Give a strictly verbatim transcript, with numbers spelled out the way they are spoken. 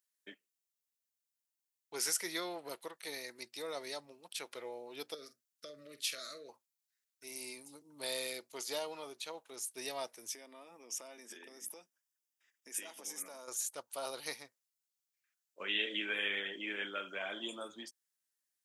Sí. Pues es que yo me acuerdo que mi tío la veía mucho, pero yo ta- estaba muy chavo. Y me, pues ya uno de chavo, pues te llama la atención, ¿no? Los aliens y todo Sí, esto. Y dices, sí, ah, pues sí cómo no. está, sí está padre. Oye, ¿y de, y de las de Alien has visto?